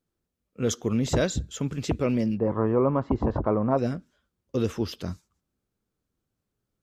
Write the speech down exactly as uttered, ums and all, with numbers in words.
Les cornises són principalment de rajola massissa escalonada o de fusta.